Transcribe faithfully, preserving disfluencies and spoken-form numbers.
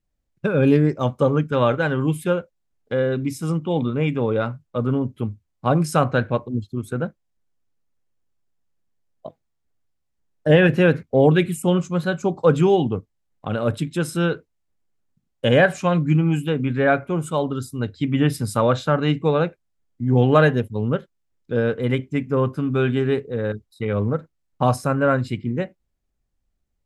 Öyle bir aptallık da vardı. Hani Rusya e, bir sızıntı oldu. Neydi o ya? Adını unuttum. Hangi santral patlamıştı Rusya'da? Evet, evet. Oradaki sonuç mesela çok acı oldu. Hani açıkçası eğer şu an günümüzde bir reaktör saldırısında, ki bilirsin savaşlarda ilk olarak yollar hedef alınır. E, elektrik dağıtım bölgeleri e, şey alınır. Hastaneler aynı şekilde.